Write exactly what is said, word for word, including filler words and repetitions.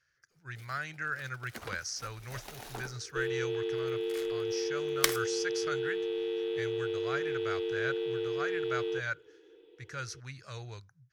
reminder and a request. So North Fulton Business Radio, we're coming up on show number six hundred, and we're delighted about that. We're delighted about that because we owe a